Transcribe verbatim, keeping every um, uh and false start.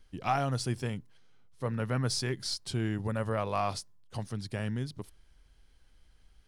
I honestly think from November sixth to whenever our last conference game is, before